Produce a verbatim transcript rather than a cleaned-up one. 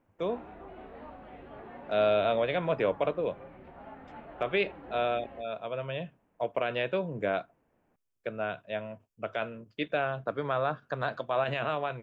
itu uh, anggapannya kan mau dioper tuh, tapi uh, uh, apa namanya operannya itu nggak kena yang rekan kita, tapi malah kena kepalanya lawan